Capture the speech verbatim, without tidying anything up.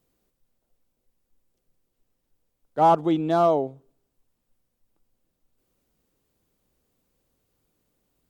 God, we know